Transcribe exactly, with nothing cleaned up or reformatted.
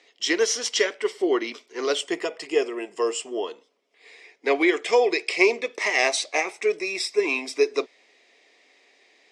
Genesis chapter forty, and let's pick up together in verse one. Now we are told it came to pass after these things that the